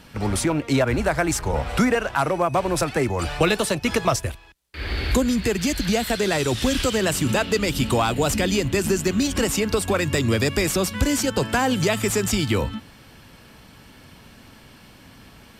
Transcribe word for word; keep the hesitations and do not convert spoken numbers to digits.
Revolución y Avenida Jalisco. Twitter, arroba vámonos al table. Boletos en Ticketmaster. Con Interjet viaja del aeropuerto de la Ciudad de México a Aguascalientes desde mil trescientos cuarenta y nueve pesos, precio total, viaje sencillo.